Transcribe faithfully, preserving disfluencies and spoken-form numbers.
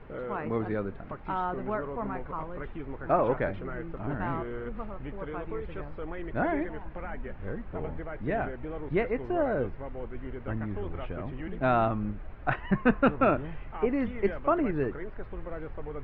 Twice. What was the other time? Uh, the work for my college. Oh, okay. All right. About four or five years ago. All right. Very cool. Yeah. Yeah, it's a unusual show. Um, it is. It's funny that